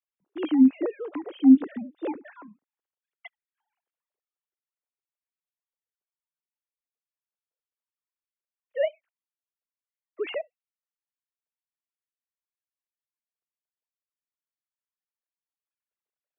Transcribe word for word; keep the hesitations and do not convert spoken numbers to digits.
医生却说他的身体很健康。对，不是。